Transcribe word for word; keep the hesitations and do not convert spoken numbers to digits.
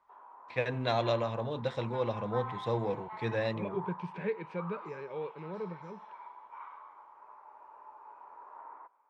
كان على الاهرامات، دخل جوه الاهرامات وصور وكده يعني لا، و... وكانت تستحق تصدق يعني. أو انا مره دخلت